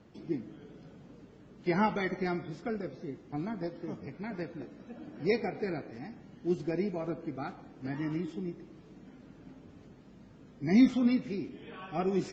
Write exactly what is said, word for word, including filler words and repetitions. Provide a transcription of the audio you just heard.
कि हाँ बैठ के हम फिस्कल डेफिसिट, फलना डेफिसिट, ढेकना डेफिसिट ये करते रहते हैं। उस गरीब औरत की बात मैंने नहीं सुनी थी, नहीं सुनी थी और